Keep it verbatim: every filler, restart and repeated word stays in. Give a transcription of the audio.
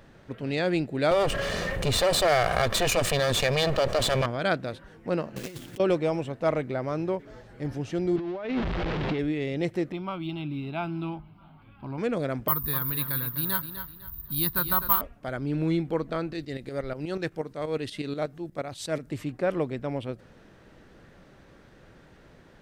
oportunidad vinculados quizás a acceso a financiamiento a tasas más baratas. Bueno, es todo lo que vamos a estar reclamando en función de Uruguay, que en este tema viene liderando por lo menos gran parte de América Latina, y esta etapa para mí muy importante tiene que ver la Unión de Exportadores y el LATU para certificar lo que estamos haciendo.